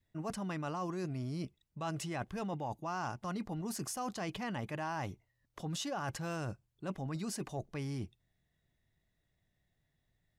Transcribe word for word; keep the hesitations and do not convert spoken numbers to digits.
ว่าทำไมมาเล่าเรื่องนี้บางทีอาจเพื่อมาบอกว่าตอนนี้ผมรู้สึกเศร้าใจแค่ไหนก็ได้ผมชื่ออาเธอร์และผมอายุสิบหกปี